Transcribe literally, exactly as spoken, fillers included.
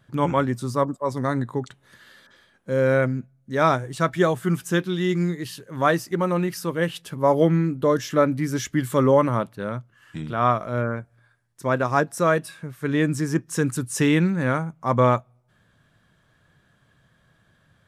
Nochmal die Zusammenfassung angeguckt. Ähm, ja, ich habe hier auch fünf Zettel liegen. Ich weiß immer noch nicht so recht, warum Deutschland dieses Spiel verloren hat. Ja, hm. Klar, äh, zweite Halbzeit verlieren sie siebzehn zu zehn, ja, aber